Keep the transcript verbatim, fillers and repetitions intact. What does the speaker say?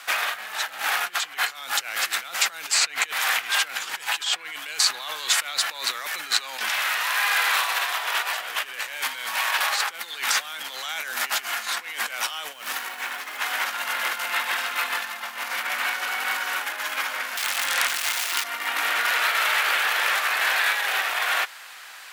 pitching to contact. He's not trying to sink it. He's trying to make you swing and miss. A lot of those fastballs are up in the zone. Try to get ahead and then steadily climb the ladder and get you to swing at that high one.